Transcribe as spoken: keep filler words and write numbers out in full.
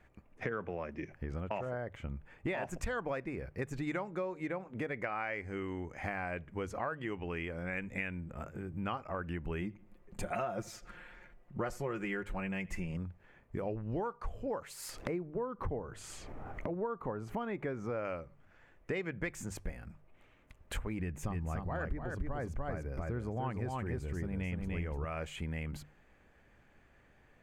Terrible idea. He's an attraction. Awful. Yeah, Awful. It's a terrible idea. It's a, you don't go. You don't get a guy who had was arguably and and uh, not arguably to us Wrestler of the Year twenty nineteen. A workhorse. A workhorse. A workhorse. It's funny because uh, David Bixenspan tweeted something like, something "Why are like, people why surprised, surprised by this?" By this? There's a long There's history, long history of this, and he names Leo Rush. He names